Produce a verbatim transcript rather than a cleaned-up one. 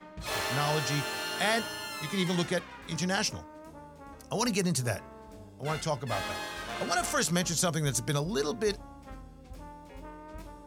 technology, and you can even look at international. I want to get into that. I want to talk about that. I want to first mention something that's been a little bit